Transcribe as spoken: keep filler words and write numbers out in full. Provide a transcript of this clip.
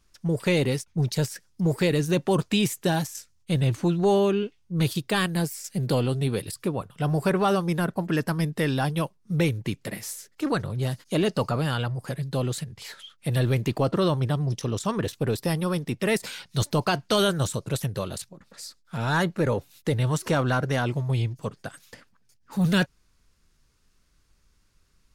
mujeres, muchas mujeres deportistas en el fútbol, mexicanas en todos los niveles. Que bueno, la mujer va a dominar completamente el año veintitrés. Que bueno, ya, ya le toca, ¿verdad?, a la mujer en todos los sentidos. En el veinticuatro dominan mucho los hombres, pero este año veintitrés nos toca a todas nosotros en todas las formas. Ay, pero tenemos que hablar de algo muy importante. Una